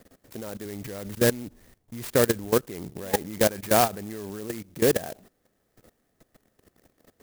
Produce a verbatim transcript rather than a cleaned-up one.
to not doing drugs. Then you started working, right? You got a job, and you were really good at